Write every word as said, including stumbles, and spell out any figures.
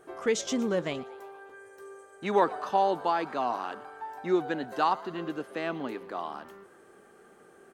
Christian living. You are called by God. You have been adopted into the family of God.